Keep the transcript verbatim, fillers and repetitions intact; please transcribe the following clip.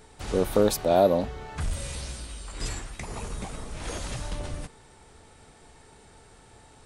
for first battle.